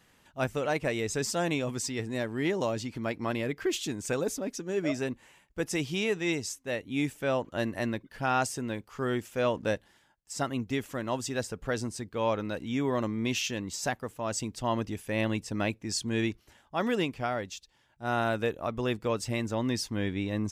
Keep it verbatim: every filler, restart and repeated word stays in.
I thought, okay, yeah, so Sony obviously has now realised you can make money out of Christians, so let's make some movies. Yeah. And But to hear this, that you felt and, and the cast and the crew felt that something different, obviously that's the presence of God, and that you were on a mission, sacrificing time with your family to make this movie, I'm really encouraged uh, that I believe God's hand's on this movie. And